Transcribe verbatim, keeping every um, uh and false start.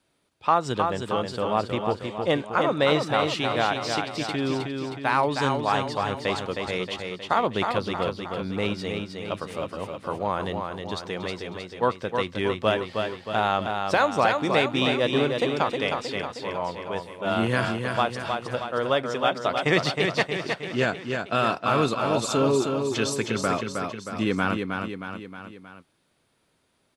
positive, positive influence to a lot of people. people. And, and I'm amazed how she got sixty-two thousand likes on her Facebook page, probably because of the amazing cover photo, for one, and just the amazing work that they do. But um, sounds like we may be uh, doing a TikTok dance along with uh, yeah, yeah, livestock, yeah. or legacy livestock image. Yeah, yeah. Uh, I was also just thinking about the amount of